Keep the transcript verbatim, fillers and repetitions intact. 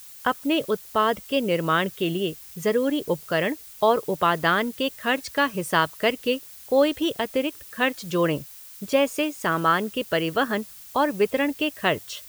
अपने उत्पाद के निर्माण के लिए ज़रूरी उपकरण और उपादान के खर्च का हिसाब करके कोई भी अतिरिक्त खर्च जोड़ें, जैसे सामान के परिवहन और वितरण के खर्च।